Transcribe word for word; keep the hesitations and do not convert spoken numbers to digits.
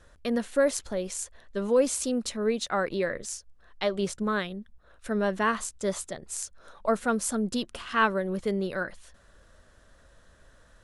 In the first place, the voice seemed to reach our ears, at least mine, from a vast distance, or from some deep cavern within the earth.